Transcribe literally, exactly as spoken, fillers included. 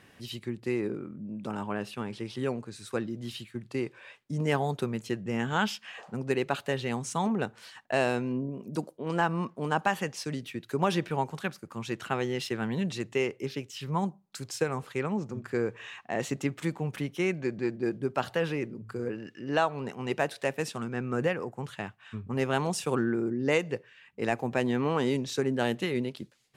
difficultés euh, dans la relation avec les clients, que ce soit les difficultés inhérentes au métier de D R H, donc de les partager ensemble. Euh, donc on a, on n'a pas cette solitude que moi j'ai pu rencontrer, parce que quand j'ai travaillé chez vingt minutes, j'étais effectivement toute seule en freelance, donc euh, c'était plus compliqué de, de, de, de partager. Donc euh, là, on n'est on n'est pas tout à fait sur le même modèle, au contraire. Mmh. On est vraiment sur le, l'aide et l'accompagnement et une solidarité et une équipe.